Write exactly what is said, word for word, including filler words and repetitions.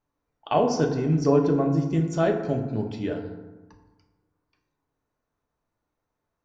Außerdem sollte man sich den Zeitpunkt notieren.